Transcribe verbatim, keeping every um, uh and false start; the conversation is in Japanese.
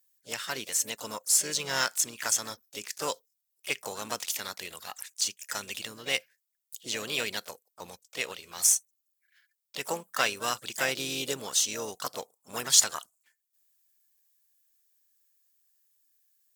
やはりですね、この数字が積み重なっていくと、結構頑張ってきたなというのが実感できるので、非常に良いなと思っております。で、今回は振り返りでもしようかと思いましたが、